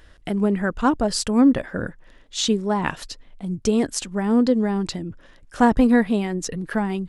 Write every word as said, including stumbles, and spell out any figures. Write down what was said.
And when her papa stormed at her, she laughed and danced round and round him, clapping her hands and crying,